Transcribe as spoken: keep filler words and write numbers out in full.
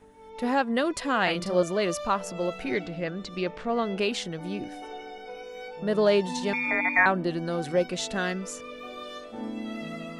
To have no tie until as late as possible appeared to him to be a prolongation of youth. Middle-aged young rounded in those rakish times.